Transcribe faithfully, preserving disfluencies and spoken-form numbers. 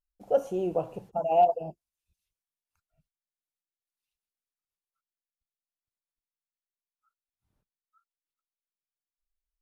Così qualche parere.